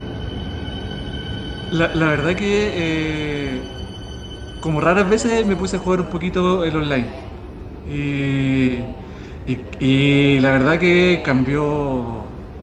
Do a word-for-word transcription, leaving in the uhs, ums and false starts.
La, la verdad que eh, como raras veces me puse a jugar un poquito el online. Y, y- y la verdad que cambió,